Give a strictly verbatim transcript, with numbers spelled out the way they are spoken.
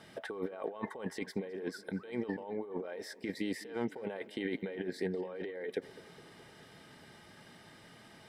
to about one point six metres, and being the long wheelbase gives you seven point eight cubic metres in the load area to